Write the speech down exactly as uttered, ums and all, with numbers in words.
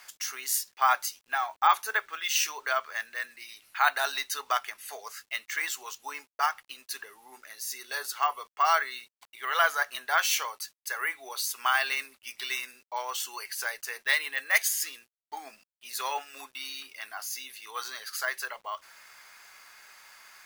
Trace party. Now, after the police showed up and then they had that little back and forth, and Trace was going back into the room and say, let's have a party, you realize that in that shot, Tariq was smiling, giggling, all so excited. Then in the next scene, boom, he's all moody and as if he wasn't excited about